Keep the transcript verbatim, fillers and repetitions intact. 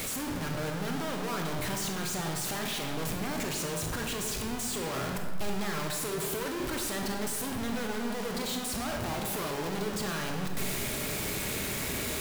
Sleep Number, number one in customer satisfaction with mattresses purchased in-store. And now, save forty percent on the Sleep Number Limited Edition Smart Bed for a limited time.